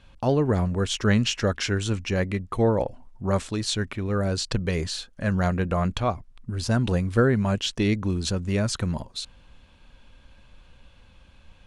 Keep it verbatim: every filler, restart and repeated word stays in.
All around were strange structures of jagged coral, roughly circular as to base and rounded on top, resembling very much the igloos of the Eskimos.